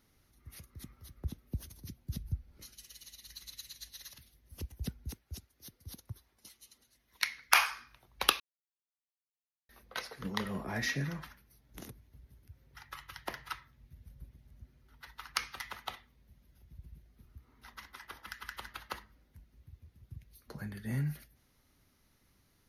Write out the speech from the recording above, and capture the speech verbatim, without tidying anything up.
Let's get a little eyeshadow. Blend it in.